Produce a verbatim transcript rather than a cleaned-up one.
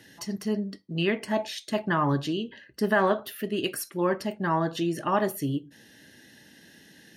patented near-touch technology developed for the Explore Technologies Odyssey